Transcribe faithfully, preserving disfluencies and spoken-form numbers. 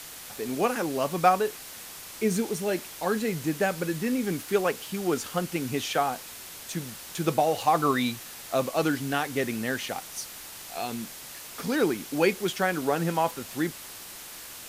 And what I love about it is it was like R J did that, but it didn't even feel like he was hunting his shot to to the ball hoggery of others not getting their shots. Um, clearly, Wake was trying to run him off the three